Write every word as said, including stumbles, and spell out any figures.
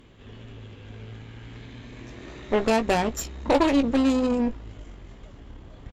Угадать. Ой, блин.